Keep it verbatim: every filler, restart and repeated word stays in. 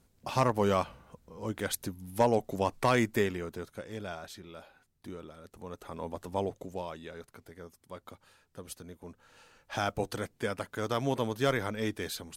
harvoja oikeasti valokuvataiteilijoita, jotka elää sillä työllään. Että monethan ovat valokuvaajia, jotka tekevät vaikka tämmöistä niin kuin hääpotretteja tai jotain muuta, mutta Jarihan ei tee semmoista